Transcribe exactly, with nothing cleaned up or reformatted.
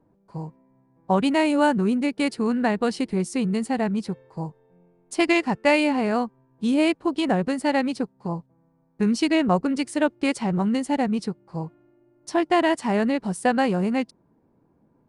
고 어린아이와 노인들께 좋은 말벗이 될 수 있는 사람이 좋고 책을 가까이 하여 이해의 폭이 넓은 사람이 좋고 음식을 먹음직스럽게 잘 먹는 사람이 좋고 철 따라 자연을 벗삼아 여행할